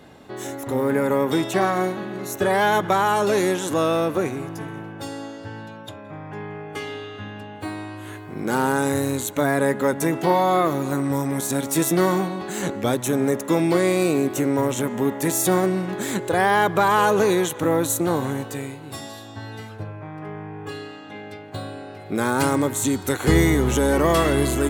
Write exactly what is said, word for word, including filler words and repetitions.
В кольоровий час треба лиш зловити нас перекоти полем, моєму серці знов бачу нитку миті, може бути сон, треба лиш проснутись. Нам всі птахи вже розвлечені.